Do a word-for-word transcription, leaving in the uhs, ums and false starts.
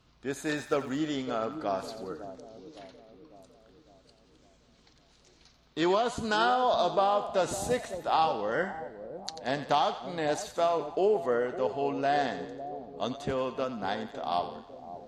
This is the reading of God's Word. It was now about the sixth hour, and darkness fell over the whole land until the ninth hour.